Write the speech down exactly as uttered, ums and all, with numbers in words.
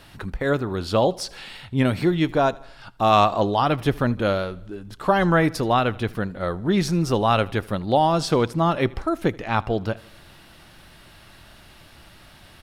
compare the results. You know, here you've got uh, a lot of different uh, crime rates, a lot of different uh, reasons, a lot of different laws. So it's not a perfect apple to